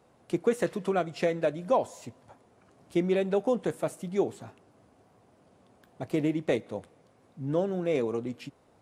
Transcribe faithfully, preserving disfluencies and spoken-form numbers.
che questa è tutta una vicenda di gossip, che mi rendo conto è fastidiosa, ma che, le ripeto, non un euro dei cittadini